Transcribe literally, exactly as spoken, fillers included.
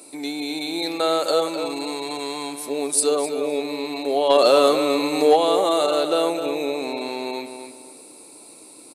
أنفسهم وأموالهم